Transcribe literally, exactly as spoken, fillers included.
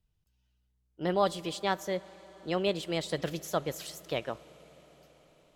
My, młodzi wieśniacy, nie umieliśmy jeszcze drwić sobie z wszystkiego.